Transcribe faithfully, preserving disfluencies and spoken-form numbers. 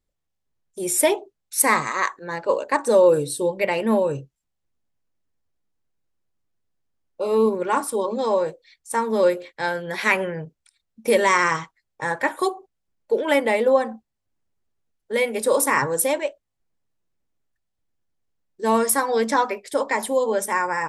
Thì xếp sả mà cậu đã cắt rồi xuống cái đáy nồi. Ừ, lót xuống rồi. Xong rồi ờ, hành thì là à, cắt khúc cũng lên đấy luôn, lên cái chỗ sả vừa xếp ấy. Rồi xong rồi cho cái chỗ cà chua vừa xào vào.